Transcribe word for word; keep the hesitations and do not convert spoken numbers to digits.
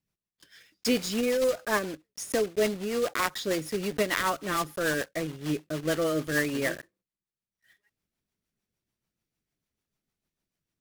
Did you, um, so when you actually, so you've been out now for a year, a little over a year.